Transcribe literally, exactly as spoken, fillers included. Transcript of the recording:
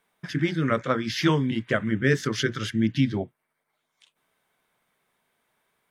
recibido una tradición y que a mi vez os he transmitido.